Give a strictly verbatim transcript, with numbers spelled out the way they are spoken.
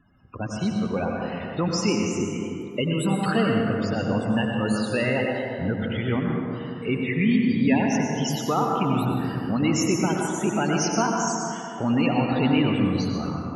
Principe, voilà. Donc c'est, c'est, elle nous entraîne comme ça dans une atmosphère nocturne. Et puis il y a cette histoire qui nous, on est séparé par l'espace, on est entraîné dans une histoire.